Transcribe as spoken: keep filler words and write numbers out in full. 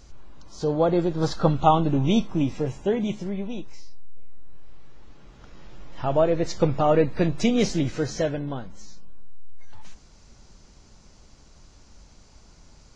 So what if it was compounded weekly for thirty-three weeks? How about if it's compounded continuously for seven months?